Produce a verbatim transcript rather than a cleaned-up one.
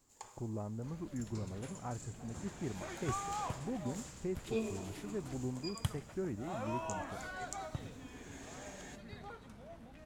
Kullandığımız uygulamaların arkasındaki firma Facebook. Bugün Facebook kuruluşu ve bulunduğu sektör ile ilgili konuşalım.